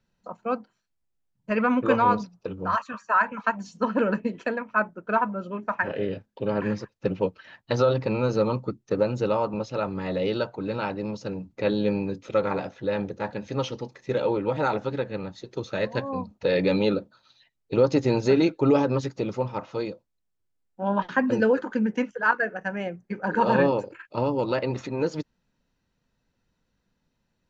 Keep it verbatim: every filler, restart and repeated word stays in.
افراد تقريبا كل ممكن واحد نقعد ماسك التليفون. عشر ساعات محدش ظاهر ولا بيكلم حد، كل واحد مشغول في حاجه. حقيقة كل واحد ماسك التليفون. عايز اقول لك ان انا زمان كنت بنزل اقعد مثلا مع العيلة كلنا قاعدين مثلا نتكلم نتفرج على افلام بتاع، كان في نشاطات كتير قوي، الواحد على فكرة كان نفسيته ساعتها اه، كانت جميلة. دلوقتي تنزلي كل واحد ماسك تليفون حرفيا. هو ما حد أن- لو قلته كلمتين في القعده يبقى تمام، يبقى جبرت. اه اه والله ان في الناس